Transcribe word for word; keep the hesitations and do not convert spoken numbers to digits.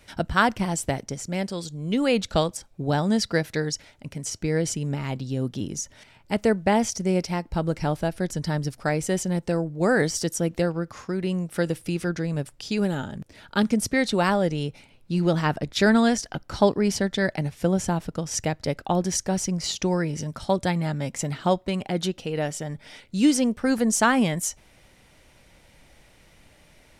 a podcast that dismantles new age cults, wellness grifters, and conspiracy mad yogis. At their best, they attack public health efforts in times of crisis, and at their worst, it's like they're recruiting for the fever dream of QAnon. On Conspirituality, you will have a journalist, a cult researcher, and a philosophical skeptic all discussing stories and cult dynamics and helping educate us and using proven science